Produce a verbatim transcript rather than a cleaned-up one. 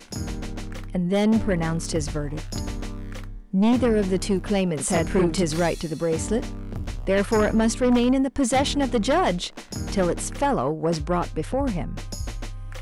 and then pronounced his verdict. Neither of the two claimants had proved his right to the bracelet, therefore it must remain in the possession of the judge till its fellow was brought before him.